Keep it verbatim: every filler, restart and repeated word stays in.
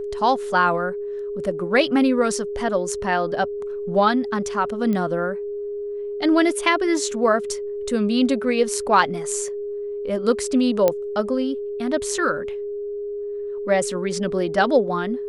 tall flower with a great many rows of petals piled up one on top of another, and when its habit is dwarfed to a mean degree of squatness, it looks to me both ugly and absurd, whereas a reasonably double one,